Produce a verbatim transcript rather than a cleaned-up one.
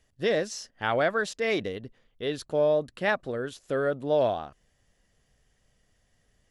This, however stated, is called Kepler's third law.